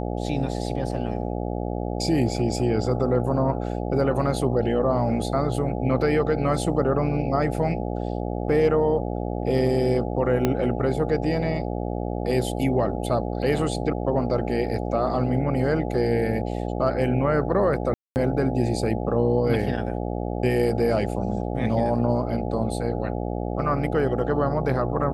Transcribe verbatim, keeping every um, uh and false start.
Sí, no sé si piensan lo mismo. Sí, sí, sí, ese teléfono, ese teléfono es superior a un Samsung. No te digo que no es superior a un iPhone, pero eh, por el, el precio que tiene es igual. O sea, eso sí te lo puedo contar que está al mismo nivel que o sea, el nueve Pro está al nivel del dieciséis Pro de, de, de iPhone. No, no, entonces, bueno. Bueno, Nico, yo creo que podemos dejar por el